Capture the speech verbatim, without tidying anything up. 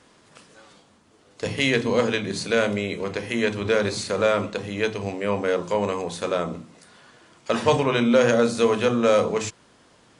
تحية أهل الإسلام وتحية دار السلام تحيتهم يوم يلقونه سلام. الفضل لله عز وجل